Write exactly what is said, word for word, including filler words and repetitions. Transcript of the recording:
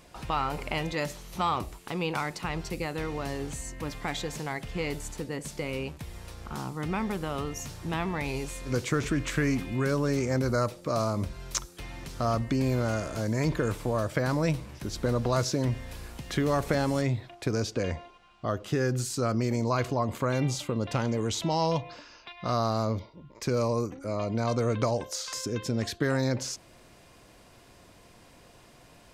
bunk and just thump. I mean, our time together was, was precious, and our kids to this day uh, remember those memories. The church retreat really ended up um, uh, being a, an anchor for our family. It's been a blessing to our family to this day. Our kids uh, meeting lifelong friends from the time they were small uh, till uh, now they're adults. It's an experience.